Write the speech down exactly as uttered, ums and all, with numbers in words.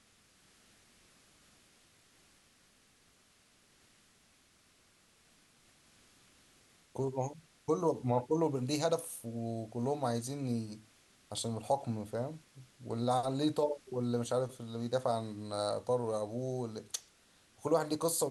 كله كله ما كله ليه هدف، وكلهم عايزين ي... عشان الحكم، فاهم؟ واللي عليه طار، واللي مش عارف اللي بيدافع عن طار ابوه، واللي... كل واحد ليه قصة